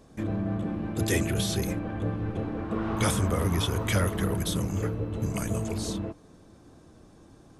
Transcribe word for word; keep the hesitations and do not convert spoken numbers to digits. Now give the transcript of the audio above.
The dangerous sea. Gothenburg is a character of its own in my novels.